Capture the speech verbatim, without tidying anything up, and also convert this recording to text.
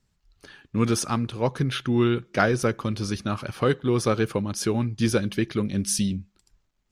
Nur das Amt Rockenstuhl-Geisa konnte sich nach erfolgloser Reformation dieser Entwicklung entziehen.